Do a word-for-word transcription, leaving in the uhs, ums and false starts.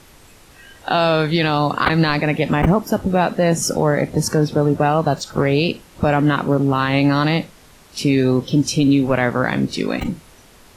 of, you know, I'm not going to get my hopes up about this, or if this goes really well, that's great, but I'm not relying on it to continue whatever I'm doing.